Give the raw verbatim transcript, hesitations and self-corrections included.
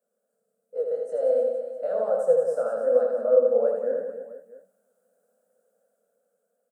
If it's a analog synthesizer like a Moog Voyager,